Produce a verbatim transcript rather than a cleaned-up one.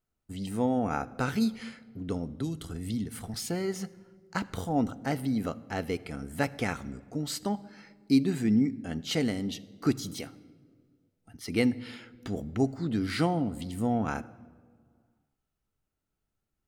Vivant à Paris ou dans d'autres villes françaises, apprendre à vivre avec un vacarme constant est devenu un challenge quotidien. Once again, pour beaucoup de gens vivant à